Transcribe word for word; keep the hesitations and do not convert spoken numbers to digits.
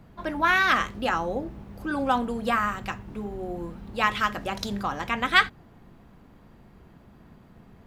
เป็นว่าเดี๋ยวคุณลุงลองดูยากับดูยาทากับยากินก่อนแล้วกันนะคะ